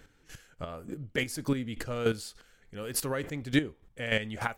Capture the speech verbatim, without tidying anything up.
uh, basically because, you know, it's the right thing to do. And you have